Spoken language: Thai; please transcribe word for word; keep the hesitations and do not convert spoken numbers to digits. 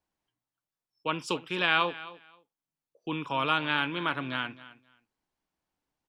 วันศุกร์ที่แล้วคุณขอลางานไม่มาทำงาน